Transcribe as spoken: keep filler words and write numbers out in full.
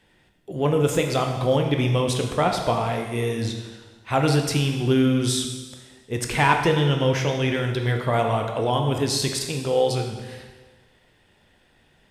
One of the things I'm going to be most impressed by is how does a team lose its captain and emotional leader in Damir Kreilach, along with his sixteen goals and